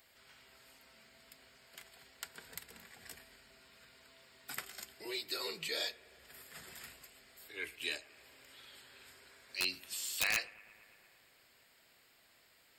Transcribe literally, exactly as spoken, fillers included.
What are you doing, Jet? There's Jet. A fat